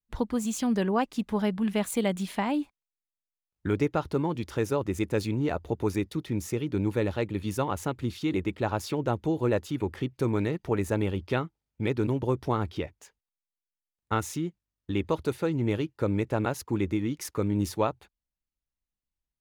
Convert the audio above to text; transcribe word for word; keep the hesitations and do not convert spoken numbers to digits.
Proposition de loi qui pourrait bouleverser la DeFi? Le département du Trésor des États-Unis a proposé toute une série de nouvelles règles visant à simplifier les déclarations d'impôts relatives aux crypto-monnaies pour les Américains, mais de nombreux points inquiètent. Ainsi, les portefeuilles numériques comme MetaMask ou les D E X comme Uniswap